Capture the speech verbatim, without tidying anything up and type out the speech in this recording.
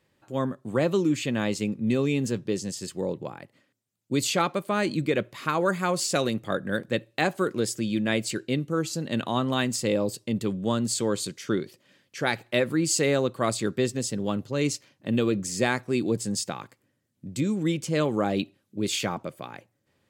platform revolutionizing millions of businesses worldwide. With Shopify, you get a powerhouse selling partner that effortlessly unites your in-person and online sales into one source of truth. Track every sale across your business in one place and know exactly what's in stock. Do retail right with Shopify.